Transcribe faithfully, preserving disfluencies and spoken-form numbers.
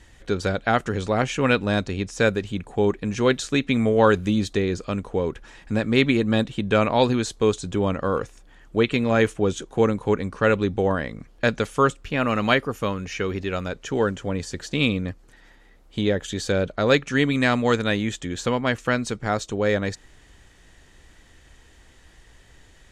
that after his last show in Atlanta, he'd said that he'd, quote, enjoyed sleeping more these days, unquote, and that maybe it meant he'd done all he was supposed to do on Earth. Waking life was, quote-unquote, incredibly boring. At the first Piano and a Microphone show he did on that tour in twenty sixteen, he actually said, I like dreaming now more than I used to. Some of my friends have passed away, and I...